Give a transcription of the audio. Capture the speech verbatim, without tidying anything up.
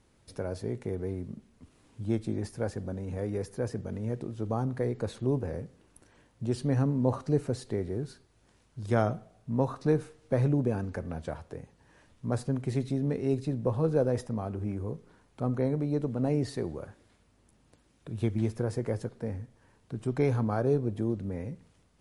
इस तरह से कि भाई ये चीज़ इस तरह से बनी है या इस तरह से बनी है। तो ज़ुबान का एक असलूब है जिसमें हम मुख्तलिफ स्टेजेस या मुख्तलिफ पहलू बयान करना चाहते हैं। मसलन किसी चीज़ में एक चीज़ बहुत ज़्यादा इस्तेमाल हुई हो तो हम कहेंगे भाई ये तो बना ही इससे हुआ है, तो ये भी इस तरह से कह सकते हैं। तो चूँकि हमारे वजूद में